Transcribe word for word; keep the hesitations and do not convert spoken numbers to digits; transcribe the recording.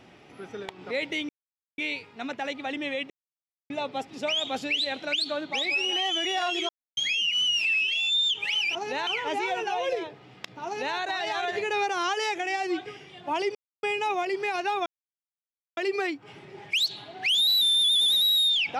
waiting நம்ம தலைக்கு வலிமை வெயிட்டிங் இல்ல ஃபர்ஸ்ட் ஷோ ஃபர்ஸ்ட் இடத்துல வந்து வந்து வெயிட்டிங்லயே வெடி ஆகுது வேற யாருக்கு வேற ஆளே கிடையாது வலிமைனா வலிமை அதான் வலிமை